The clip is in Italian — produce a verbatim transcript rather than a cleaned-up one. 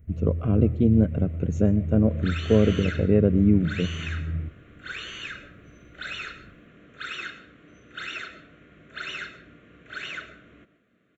Alekin rappresentano il cuore della carriera di Yuge.